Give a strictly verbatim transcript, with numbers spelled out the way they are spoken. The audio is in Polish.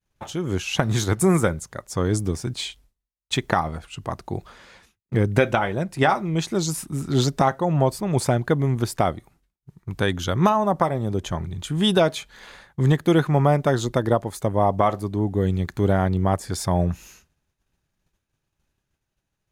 czy wyższa niż recenzencka, co jest dosyć ciekawe w przypadku Dead Island. Ja myślę, że, że taką mocną ósemkę bym wystawił tej grze. Ma ona parę niedociągnięć. Widać w niektórych momentach, że ta gra powstawała bardzo długo i niektóre animacje są